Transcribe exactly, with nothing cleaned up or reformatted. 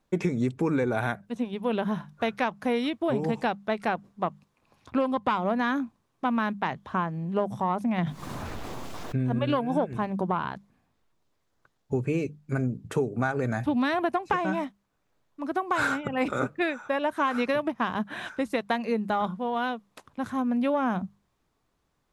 ไม่ถึงญี่ปุ่นเลยเหรอฮะไปถึงญี่ปุ่นแล้วค่ะไปกลับเคยญี่ปุ่นโอ้เคยกลับไปกลับแบบรวมกระเป๋าแล้วนะประมาณแปดพันโลคอสไงอืถ้าไม่รวมก็หกพันมกว่าบาทโอ้พี่มันถูกมากเลยนะถูกไหมยมันต้องไปใช่ปะไงมันก็ต้องไปไงอะไรคือแต่ราคานี้ก็ต้องไปหาไปเสียตังค์อื่นต่อเพราะว่าราคามันยั่ว